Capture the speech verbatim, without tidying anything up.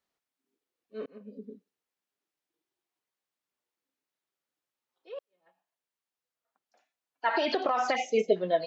Mm-mm. Iya. Tapi itu proses sih sebenarnya.